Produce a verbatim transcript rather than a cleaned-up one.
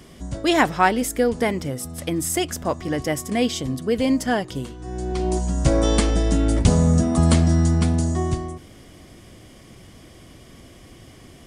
We have highly skilled dentists in six popular destinations within Turkey.